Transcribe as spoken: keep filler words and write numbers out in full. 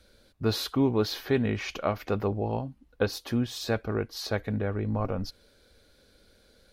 The school was finished after the war as two separate secondary modern schools.